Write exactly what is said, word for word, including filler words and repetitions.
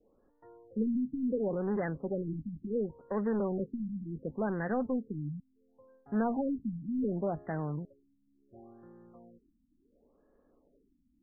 Men under åren egentligen ut och vill nog inte lämna Robinson. När hon blir en bättre hon.